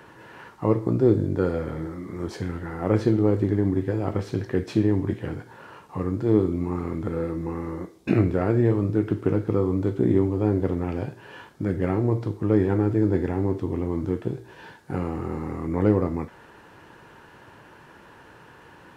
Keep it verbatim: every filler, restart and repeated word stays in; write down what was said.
அவருக்கு வந்து இந்த அரசியல்வாதிகளையும் பிடிக்காது, அரசியல் கட்சியிலையும் பிடிக்காது. அவர் வந்து அந்த ஜாதியை வந்துட்டு பிளக்கிறது வந்துட்டு இவங்க தான்ங்கிறனால இந்த கிராமத்துக்குள்ளே ஏனாதையும் இந்த கிராமத்துக்குள்ளே வந்துட்டு நுழைவிட மாட்டார்.